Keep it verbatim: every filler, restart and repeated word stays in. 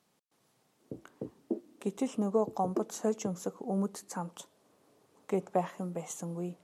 Гэтэл нөгөө Гомбод сольж өмсөх Өмөд цамц гээд байх юм байсангүй.